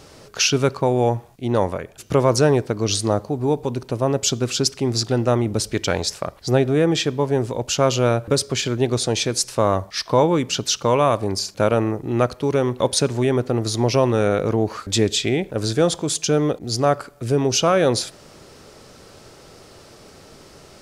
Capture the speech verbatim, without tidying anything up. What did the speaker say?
krzywe koło Innowej. Wprowadzenie tegoż znaku było podyktowane przede wszystkim względami bezpieczeństwa. Znajdujemy się bowiem w obszarze bezpośredniego sąsiedztwa szkoły i przedszkola, a więc teren, na którym obserwujemy ten wzmożony ruch dzieci, w związku z czym znak wymuszając